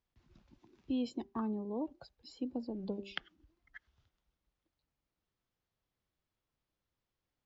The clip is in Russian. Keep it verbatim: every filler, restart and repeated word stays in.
песня ани лорак спасибо за дочь